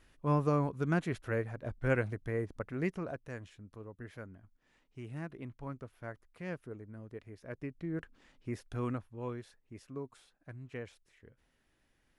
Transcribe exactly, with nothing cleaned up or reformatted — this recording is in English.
Although the magistrate had apparently paid but little attention to the prisoner, he had in point of fact carefully noted his attitude, his tone of voice, his looks and gesture.